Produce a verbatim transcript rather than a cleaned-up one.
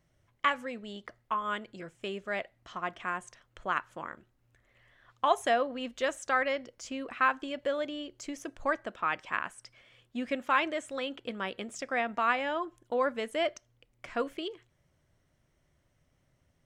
every week on your favorite podcast platform. Also, we've just started to have the ability to support the podcast. You can find this link in my Instagram bio or visit Ko-fi